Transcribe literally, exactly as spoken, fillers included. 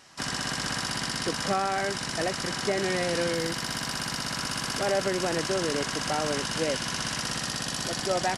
to cars, electric generators, whatever you want to do with it to power it with. Let's go back